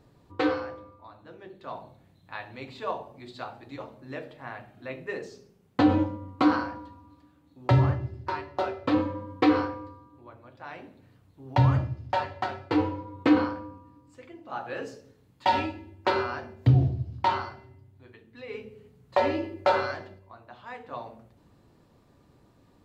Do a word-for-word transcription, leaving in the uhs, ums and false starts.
and on the mid-tom. And make sure you start with your left hand like this. And one and a two. And one more time. One and a two. And second part is three and four. And we will play three and on the high tom.